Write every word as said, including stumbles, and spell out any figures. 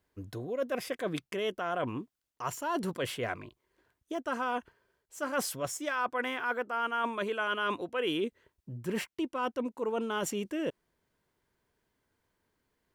दूरदर्शकविक्रेतारम् असाधु पश्यामि, यतः सः स्वस्य आपणे आगतानां महिलानाम् उपरि दृष्टिपातं कुर्वन् आसीत्।